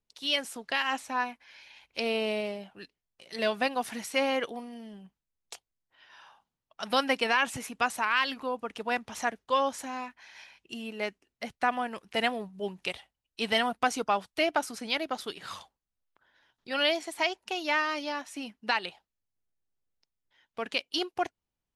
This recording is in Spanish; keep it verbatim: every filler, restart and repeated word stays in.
aquí en su casa. eh, Les vengo a ofrecer un dónde quedarse si pasa algo, porque pueden pasar cosas y le estamos en, un- tenemos un búnker y tenemos espacio para usted, para su señora y para su hijo. Y uno le dice, ¿sabes qué? Ya, ya, sí, dale. Porque importante.